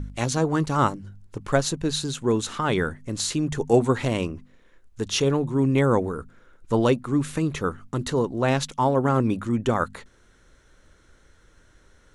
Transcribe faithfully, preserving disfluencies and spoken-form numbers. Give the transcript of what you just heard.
As I went on, the precipices rose higher and seemed to overhang. The channel grew narrower, the light grew fainter, until at last all around me grew dark.